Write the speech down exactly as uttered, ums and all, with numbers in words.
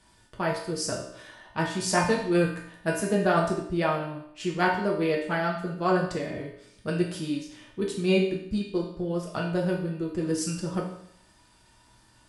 twice to herself. As she sat at work and sitting down to the piano, she rattled away a triumphant voluntary on the keys, which made the people pause under her window to listen to her